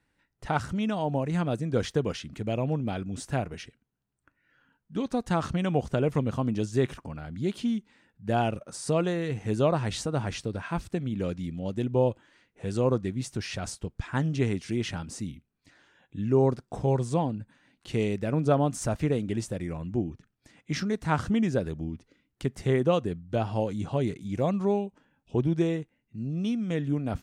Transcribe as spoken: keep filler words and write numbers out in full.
تخمین آماری هم از این داشته باشیم که برامون ملموس‌تر بشه. دو تا تخمین مختلف رو میخوام اینجا ذکر کنم. یکی در سال هزار و هشتصد و هشتاد و هفت میلادی معادل با هزار و دویست و شصت و پنج هجری شمسی، لورد کورزان که در اون زمان سفیر انگلیس در ایران بود، ایشون یه تخمینی زده بود که تعداد بهائی‌های ایران رو حدود نیم میلیون نفر